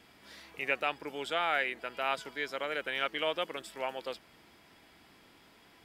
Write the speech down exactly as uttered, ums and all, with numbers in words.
Intentàvem proposar i intentar sortir des de darrere, tenir la pilota, però ens trobàvem moltes